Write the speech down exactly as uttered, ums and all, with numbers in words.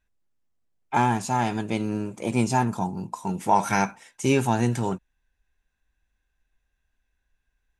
อ่าใช่มันเป็น extension ของของ for ครับที่ชื่อ Frozen Throne